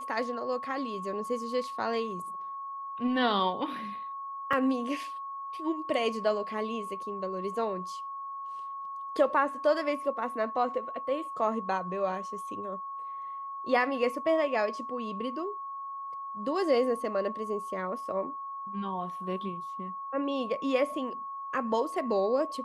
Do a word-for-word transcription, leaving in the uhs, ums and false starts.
estágio no Localiza. Eu não sei se eu já te falei isso. Não. Amiga, tem um prédio da Localiza aqui em Belo Horizonte que eu passo, toda vez que eu passo na porta, até escorre baba, eu acho, assim, ó. E, amiga, é super legal. É tipo híbrido, duas vezes na semana presencial só. Nossa, delícia. Amiga, e assim, a bolsa é boa, tipo,